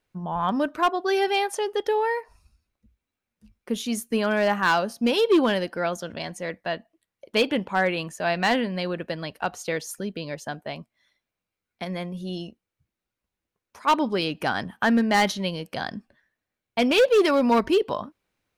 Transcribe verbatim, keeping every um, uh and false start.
mom would probably have answered the door because she's the owner of the house. Maybe one of the girls would have answered, but they'd been partying, so I imagine they would have been like upstairs sleeping or something. And then he, probably a gun. I'm imagining a gun. And maybe there were more people.